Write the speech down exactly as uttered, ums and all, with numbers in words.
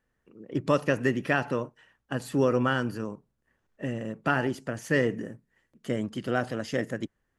il podcast dedicato al suo romanzo eh, Paris Prassede, che è intitolato La scelta di